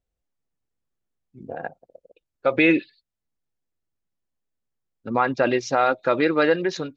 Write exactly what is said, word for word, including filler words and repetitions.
मैं- कबीर, हनुमान चालीसा, कबीर भजन भी सुन